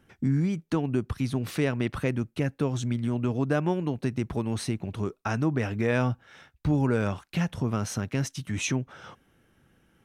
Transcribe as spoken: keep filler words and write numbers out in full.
Huit ans de prison ferme et près de quatorze millions d'euros d'amende ont été prononcés contre Hanno Berger pour leurs quatre-vingt-cinq institutions